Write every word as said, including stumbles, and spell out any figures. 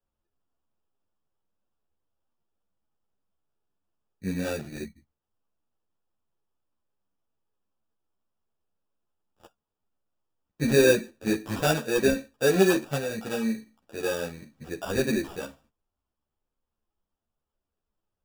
Yeah, 이제 그 부산 애들 애들을 파는 그런 그런 이제 가게들이 있죠.